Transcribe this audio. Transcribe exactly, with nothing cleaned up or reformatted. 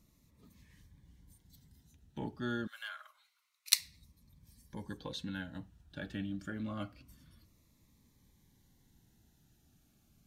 Boker Monero. Boker plus Monero. Titanium frame lock.